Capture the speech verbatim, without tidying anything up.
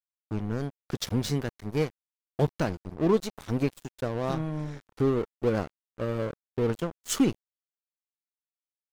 있는 그 정신 같은 게 없다. 오로지 관객 숫자와 음. 그 뭐야 어 뭐라죠 수익